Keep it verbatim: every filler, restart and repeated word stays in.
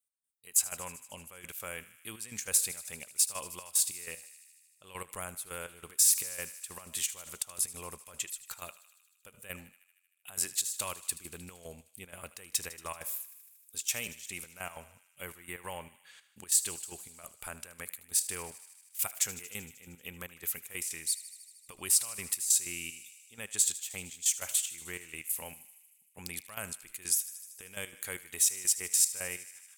it's had on, on Vodafone. It was interesting, I think, at the start of last year, a lot of brands were a little bit scared to run digital advertising. A lot of budgets were cut. But then as it just started to be the norm, you know, our day-to-day life has changed. Even now, over a year on, we're still talking about the pandemic and we're still factoring it in, in, in many different cases. But we're starting to see, you know, just a change in strategy really from from these brands, because they know COVID is here, is here to stay.